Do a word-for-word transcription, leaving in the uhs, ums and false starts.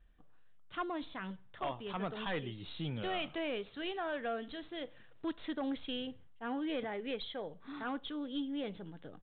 他们想特别的东西、哦、他们太理性了。对对，所以呢，人就是不吃东西，然后越来越瘦，然后住医院什么的。